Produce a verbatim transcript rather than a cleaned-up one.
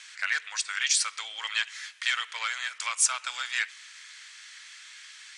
лет может увеличиться до уровня первой половины двадцатого века.